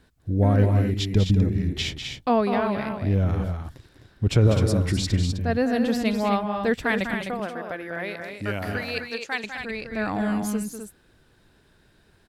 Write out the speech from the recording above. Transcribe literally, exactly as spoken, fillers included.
Y H W H. Oh, Yahweh. Yeah. yeah. Which I thought Which was interesting. interesting. That is interesting. Well, well they're trying, they're trying to control everybody, right? Yeah. Or create, they're trying to create their own system.